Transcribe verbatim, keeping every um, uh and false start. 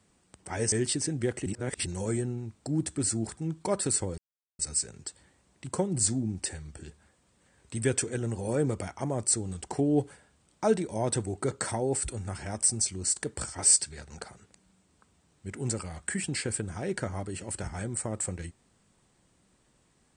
weil welches in Wirklichkeit die neuen, gut besuchten Gotteshäuser sind, die Konsumtempel, die virtuellen Räume bei Amazon und Co., all die Orte, wo gekauft und nach Herzenslust geprasst werden kann. Mit unserer Küchenchefin Heike habe ich auf der Heimfahrt von der